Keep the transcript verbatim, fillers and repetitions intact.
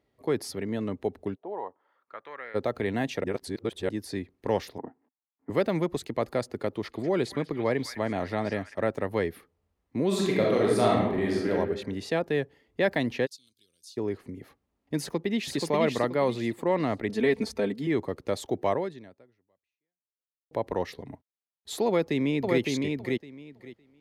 какую-то современную поп-культуру, которая так или иначе родится из традиций прошлого. В этом выпуске подкаста «Катушка Волис» мы поговорим с вами о жанре ретро-вейв, музыки, которая заново переизобрела восьмидесятые и окончательно превратила их в миф. Энциклопедический словарь Брагауза и Ефрона определяет ностальгию как тоску по родине, а также по прошлому. Слово это имеет греческий